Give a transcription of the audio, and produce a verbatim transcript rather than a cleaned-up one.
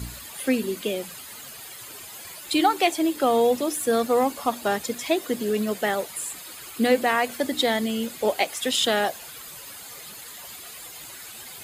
freely give. Do not get any gold or silver or copper to take with you in your belts, no bag for the journey or extra shirt